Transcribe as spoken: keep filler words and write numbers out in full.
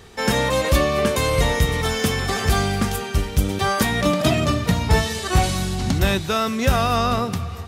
Ne dam ja